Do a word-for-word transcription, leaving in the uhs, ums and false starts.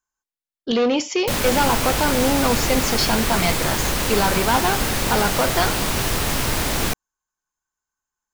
L'inici és a la cota mil nou-cents seixanta metres i l'arribada a la cota